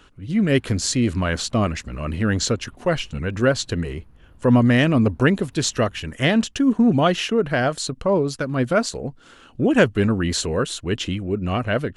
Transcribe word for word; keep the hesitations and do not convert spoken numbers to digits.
You may conceive my astonishment on hearing such a question addressed to me from a man on the brink of destruction, and to whom I should have supposed that my vessel would have been a resource which he would not have